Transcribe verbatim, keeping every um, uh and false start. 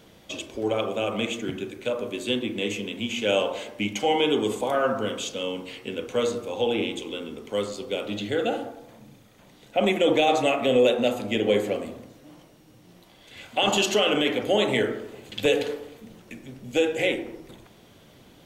is poured out without mixture into the cup of his indignation, and he shall be tormented with fire and brimstone in the presence of a holy angel and in the presence of God. Did you hear that? How many of you know God's not going to let nothing get away from him? I'm just trying to make a point here that, that hey,